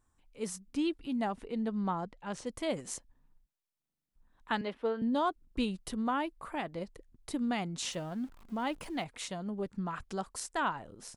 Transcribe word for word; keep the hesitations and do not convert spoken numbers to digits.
is deep enough in the mud as it is. And it will not be to my credit to mention my connection with Matlock Styles.